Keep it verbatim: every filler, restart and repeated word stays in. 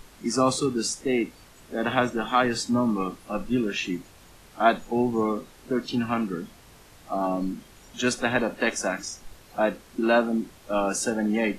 is also the state that has the highest number of dealerships at over thirteen hundred, um, just ahead of Texas at eleven seventy-eight.